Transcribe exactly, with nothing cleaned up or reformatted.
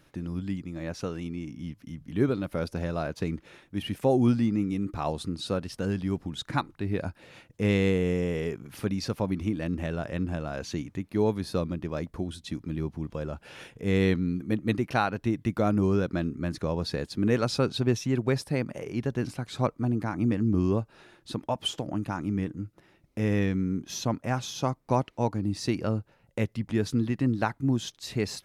den udligning, og jeg sad egentlig i, i, i løbet af den første halvleg og tænkte, hvis vi får udligning inden pausen, så er det stadig Liverpools kamp, det her. Øh, fordi så får vi en helt anden halvleg, anden halvleg at se. Det gjorde vi så, men det var ikke positivt med Liverpool-briller. Øh, men, men det er klart, at det, det gør noget, at man, man skal op og satse. Men ellers så, så vil jeg sige, at West Ham er et af den slags hold, man en gang imellem møder, som opstår en gang imellem, øh, som er så godt organiseret, at de bliver sådan lidt en lakmustest